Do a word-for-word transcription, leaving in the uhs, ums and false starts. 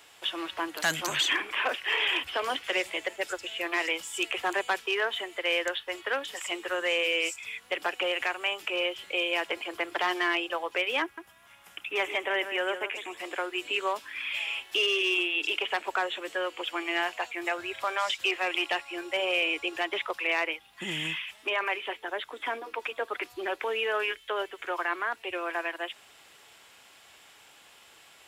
Somos tantos, ¿Tantos? somos tantos. Somos trece, trece profesionales, sí, que están repartidos entre dos centros, el centro de, del Parque del Carmen, que es eh, atención temprana y logopedia, y el centro de Pío doce, que es un centro auditivo y, y que está enfocado sobre todo pues bueno en la adaptación de audífonos y rehabilitación de, de implantes cocleares. Uh-huh. Mira, Marisa, estaba escuchando un poquito porque no he podido oír todo tu programa, pero la verdad es